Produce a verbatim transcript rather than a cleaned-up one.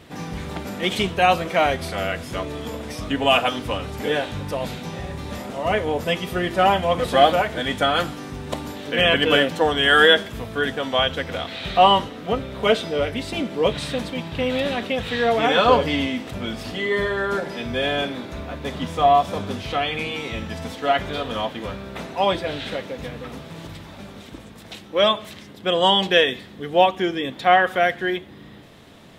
eighteen thousand kayaks. Kayaks, something. People out having fun. It's good. Yeah, that's awesome. All right, well, thank you for your time. Welcome no problem. back. Anytime. If anybody to... touring the area, feel free to come by and check it out. Um, one question though, have you seen Brooks since we came in? I can't figure out what you happened. You know, he was here, and then I think he saw something shiny and just distracted him, and off he went. Always having to track that guy down. Well, it's been a long day. We've walked through the entire factory.